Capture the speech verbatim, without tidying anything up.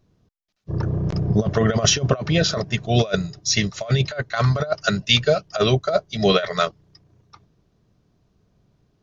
La programació pròpia s'articula en: simfònica, cambra, antiga, educa i moderna.